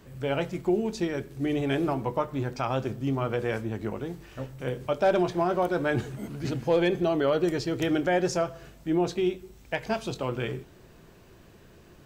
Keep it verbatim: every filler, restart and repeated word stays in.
være rigtig gode til at minde hinanden om, hvor godt vi har klaret det, lige meget hvad det er, vi har gjort. Ikke? Øh, og der er det måske meget godt, at man ligesom prøver at vente den om i øjeblikket og sige, okay, men hvad er det så, vi måske er knap så stolte af?